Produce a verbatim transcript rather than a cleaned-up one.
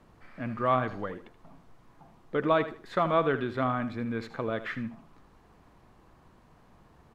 and drive weight. But like some other designs in this collection,